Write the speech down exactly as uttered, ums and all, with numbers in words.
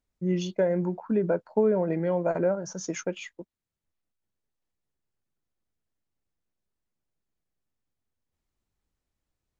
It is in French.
privilégie quand même beaucoup les bacs pro et on les met en valeur. Et ça, c'est chouette, je trouve.